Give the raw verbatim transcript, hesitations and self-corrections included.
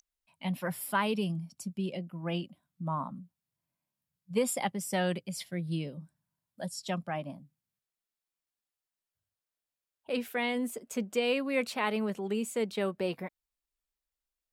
and for fighting to be a great mom. This episode is for you. Let's jump right in. Hey friends, today we are chatting with Lisa Jo Baker.